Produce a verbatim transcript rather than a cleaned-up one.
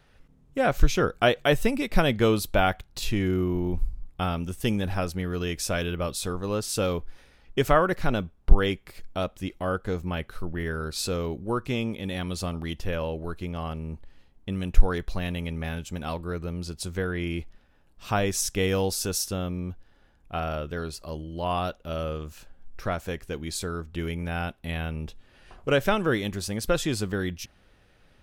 Yeah, for sure. I, I think it kind of goes back to um, the thing that has me really excited about serverless. So if I were to kind of break up the arc of my career, so working in Amazon retail, working on inventory planning and management algorithms, it's a very high scale system. Uh, there's a lot of traffic that we serve doing that. And what I found very interesting, especially as a very